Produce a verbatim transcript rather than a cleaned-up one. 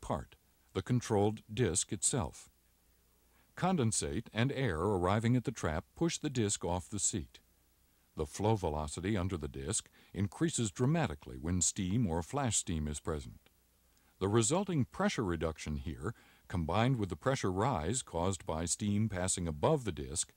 part, the controlled disc itself. Condensate and air arriving at the trap push the disc off the seat. The flow velocity under the disc increases dramatically when steam or flash steam is present. The resulting pressure reduction here, combined with the pressure rise caused by steam passing above the disc,